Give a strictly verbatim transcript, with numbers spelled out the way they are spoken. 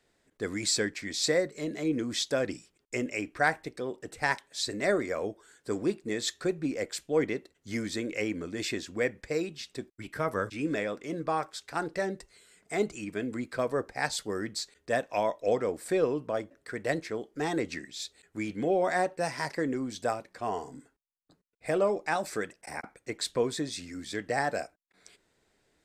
The researchers said in a new study, in a practical attack scenario, the weakness could be exploited using a malicious web page to recover Gmail inbox content and even recover passwords that are auto-filled by credential managers. Read more at the hacker news dot com. Hello Alfred app exposes user data.